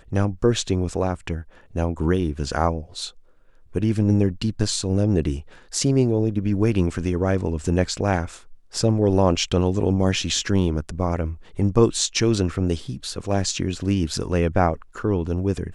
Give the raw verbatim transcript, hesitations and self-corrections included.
now bursting with laughter, now grave as owls. But even in their deepest solemnity, seeming only to be waiting for the arrival of the next laugh, some were launched on a little marshy stream at the bottom, in boats chosen from the heaps of last year's leaves that lay about, curled and withered.